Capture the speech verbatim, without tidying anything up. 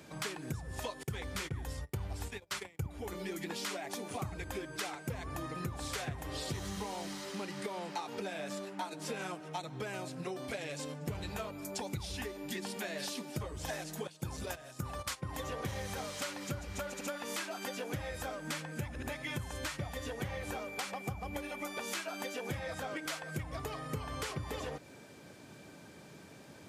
business. Fuck fake niggas. I still game a quarter million a track. So popping a good dot, back with a new sack. Shit wrong, money gone, I blast. Out of town, out of bounds, no pass. Running up, talking shit, get smashed. Shoot first, ask questions last. Get your hands up, turn, turn, turn, turn the shit up. Get your hands up, nigga, nigga, nigga. Get your hands up, I'm, I'm, I'm ready to rip the shit up. Get your hands up, pick up, pick up.